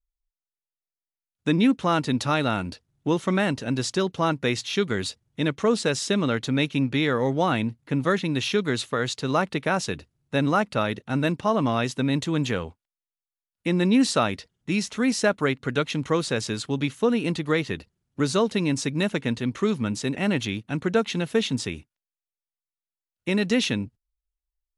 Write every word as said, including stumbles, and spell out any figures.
The new plant in Thailand will ferment and distill plant-based sugars in a process similar to making beer or wine, converting the sugars first to lactic acid, then lactide, and then polymerize them into N J O. In the new site, these three separate production processes will be fully integrated, resulting in significant improvements in energy and production efficiency. In addition,